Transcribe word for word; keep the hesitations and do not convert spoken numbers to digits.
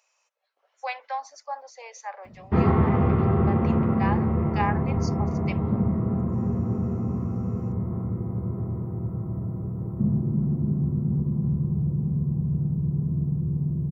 Fue entonces cuando se desarrolló un libro de película titulado Gardens of the Moon.